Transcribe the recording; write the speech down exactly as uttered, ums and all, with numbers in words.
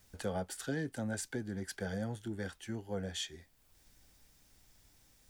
L'opérateur abstrait est un aspect de l'expérience d'ouverture relâchée.